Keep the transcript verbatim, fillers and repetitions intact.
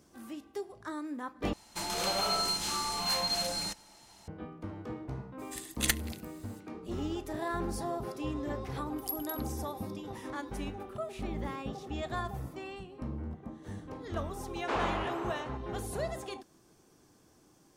Vì tu anapi. Idram zocht in le kamp und am zochti an Typ kuschelweich wie Raffi. Los mir meine Ruhe, was soll das geht?